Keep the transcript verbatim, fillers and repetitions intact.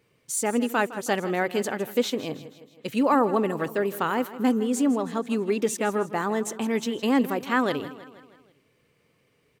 seventy-five percent of Americans are deficient in. If you are a woman over thirty-five, magnesium will help you rediscover balance, energy, and vitality.